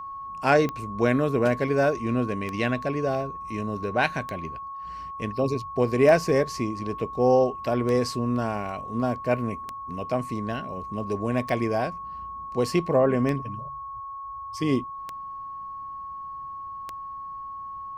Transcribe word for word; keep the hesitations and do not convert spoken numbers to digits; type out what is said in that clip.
Hay pues, buenos de buena calidad y unos de mediana calidad y unos de baja calidad. Entonces, podría ser, si, si le tocó tal vez una, una carne no tan fina o no de buena calidad, pues sí, probablemente, ¿no? Sí,